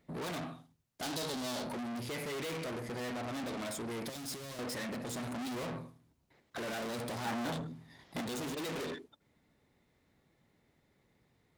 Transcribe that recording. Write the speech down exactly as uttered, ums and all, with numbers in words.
Bueno, tanto como, como mi jefe directo, el jefe de departamento, como la subdirectora han sido excelentes personas conmigo a lo largo de estos años. Entonces yo le,